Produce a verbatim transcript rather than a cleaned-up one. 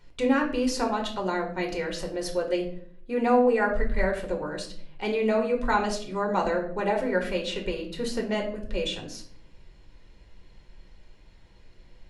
"Do not be so much alarmed, my dear," said Miss Woodley. "You know we are prepared for the worst, and you know you promised your mother, whatever your fate should be, to submit with patience."